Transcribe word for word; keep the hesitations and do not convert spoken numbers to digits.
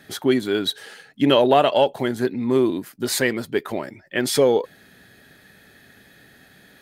squeeze is, you know, a lot of altcoins didn't move the same as Bitcoin. And so